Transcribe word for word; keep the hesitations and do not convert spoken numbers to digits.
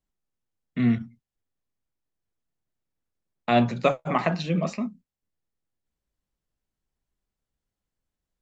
امم. انت بتروح مع حد الجيم اصلا؟